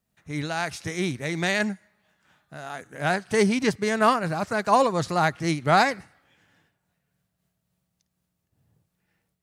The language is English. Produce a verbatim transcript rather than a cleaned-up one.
He likes to eat. Amen? Uh, I, I tell you, he just being honest. I think all of us like to eat, right?